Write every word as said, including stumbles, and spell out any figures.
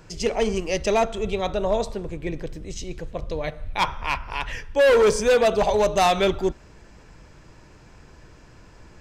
jilcayhin ee jalaabtu ogin hadana hoosta ma ka gali kartid ishii ka farta way boo sidee baad wax u wadaa meel ku